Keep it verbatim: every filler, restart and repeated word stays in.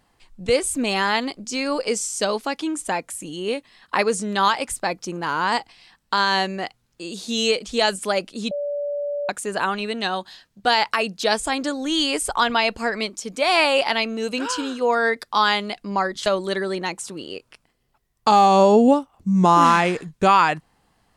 This man, dude, is so fucking sexy. I was not expecting that. Um, he he has like he boxes. I don't even know, but I just signed a lease on my apartment today, and I'm moving to New York on March, so literally next week. Oh my God!